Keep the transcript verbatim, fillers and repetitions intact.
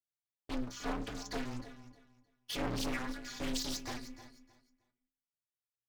In front of them, Georgia faces them.